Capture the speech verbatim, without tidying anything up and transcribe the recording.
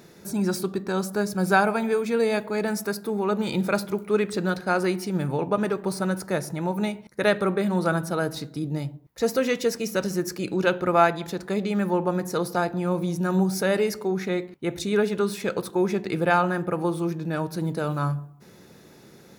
Zastupitelstev jsme zároveň využili jako jeden z testů volební infrastruktury před nadcházejícími volbami do Poslanecké sněmovny, které proběhnou za necelé tři týdny. Přestože Český statistický úřad provádí před každými volbami celostátního významu sérii zkoušek, je příležitost vše odzkoušet i v reálném provozu vždy neocenitelná.